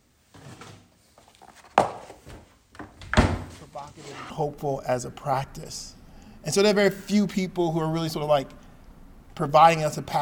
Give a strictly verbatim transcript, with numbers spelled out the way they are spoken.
Provocative and hopeful as a practice. And so there are very few people who are really sort of like providing us a path